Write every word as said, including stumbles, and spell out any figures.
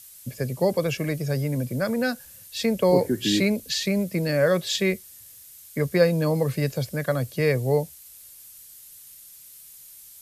επιθετικό, οπότε σου λέει τι θα γίνει με την άμυνα. Συν, το, όχι, όχι. συν, συν την ερώτηση, η οποία είναι όμορφη γιατί θα την έκανα και εγώ.